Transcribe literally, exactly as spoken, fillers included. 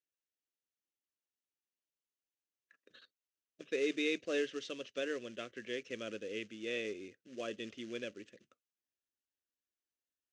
If the A B A players were so much better when Doctor J came out of the A B A, why didn't he win everything?